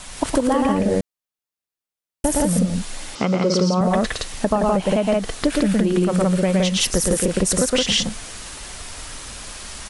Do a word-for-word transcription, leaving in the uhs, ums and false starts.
of the latter specimen, and it is marked above the head differently from French specific description.